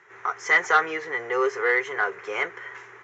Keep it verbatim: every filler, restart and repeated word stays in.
Since I'm using the newest version of GIMP,